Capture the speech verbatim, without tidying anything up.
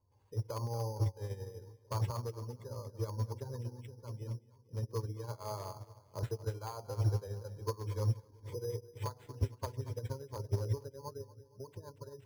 estamos eh, pasando con muchas, digamos, muchas denuncias también, mentorías a, al Cetrelata, a la Secretaría de Anticorrupción, sobre facilitación de facturas. Tenemos de muchas empresas